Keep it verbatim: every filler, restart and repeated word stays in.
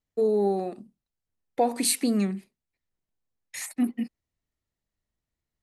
O porco-espinho.